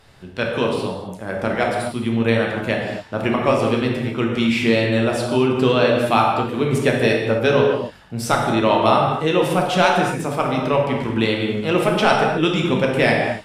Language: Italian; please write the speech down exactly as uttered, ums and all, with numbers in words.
il percorso eh, targato Studio Murena, perché la prima cosa ovviamente che colpisce nell'ascolto è il fatto che voi mischiate davvero un sacco di roba e lo facciate senza farvi troppi problemi, e lo facciate, lo dico perché